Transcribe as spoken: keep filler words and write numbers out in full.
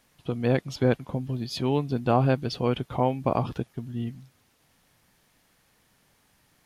Bemerkenswerten Kompositionen sind daher bis heute kaum beachtet geblieben.